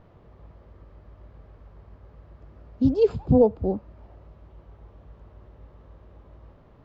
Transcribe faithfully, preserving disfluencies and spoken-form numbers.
иди в попу